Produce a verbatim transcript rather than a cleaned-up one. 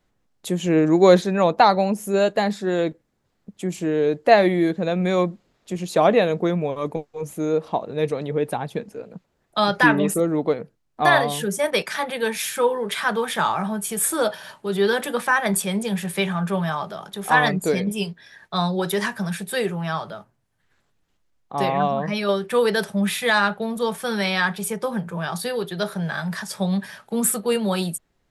就是如果是那种大公司，但是就是待遇可能没有就是小一点的规模的公司好的那种，你会咋选择呢？呃，大公司。比如说，如果啊。但首先得看这个收入差多少，然后其次，我觉得这个发展前景是非常重要的。就发展嗯，对。前景，嗯，我觉得它可能是最重要的。对，然后还啊。有周围的同事啊、工作氛围啊，这些都很重要。所以我觉得很难看从公司规模以及